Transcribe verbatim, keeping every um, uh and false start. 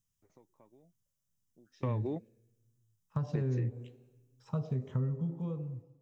약속하고 예, 옥수하고 사실, 됐지. 사실 결국은